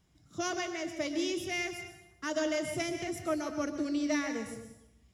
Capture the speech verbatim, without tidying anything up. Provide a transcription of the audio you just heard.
jóvenes felices, adolescentes con oportunidades.